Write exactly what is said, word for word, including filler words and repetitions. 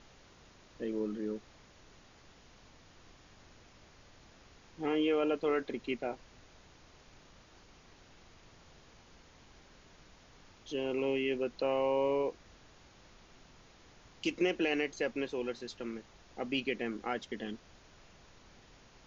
सही बोल रही हो। हाँ, ये वाला थोड़ा ट्रिकी था। चलो ये बताओ, कितने प्लैनेट्स है अपने सोलर सिस्टम में अभी के टाइम, आज के टाइम।